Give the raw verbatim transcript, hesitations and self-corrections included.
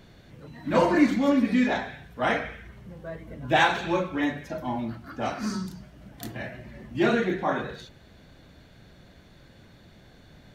Nobody's willing to do that, right? Nobody can. That's what rent to own does. Okay. The other good part of this.